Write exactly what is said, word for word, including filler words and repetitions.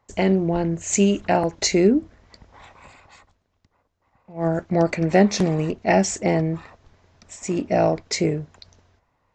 N one C L two, or more conventionally S N C L two.